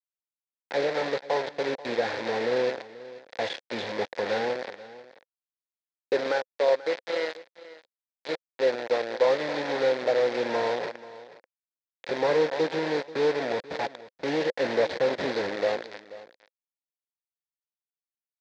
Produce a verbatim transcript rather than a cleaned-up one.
اگه من بخوام خیلی بیرحمانه تشبیه بکنم، به مثابه یک زندانبانی میمونن برای ما که ما رو بدون جرم و تقصیر انداختن تو زندان.